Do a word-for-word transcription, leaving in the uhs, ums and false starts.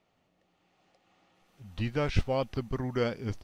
Dieser schwarze Bruder ist